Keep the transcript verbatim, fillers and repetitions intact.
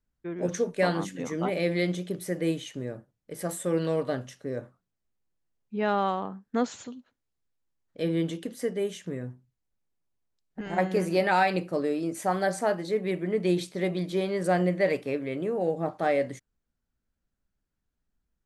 O çok Görüyorsun yanlış falan bir cümle. diyorlar. Evlenince kimse değişmiyor. Esas sorun oradan çıkıyor. Ya nasıl? Evlenince kimse değişmiyor. Herkes Hmm, gene aynı kalıyor. İnsanlar sadece birbirini değiştirebileceğini zannederek evleniyor. O hataya düşüyor.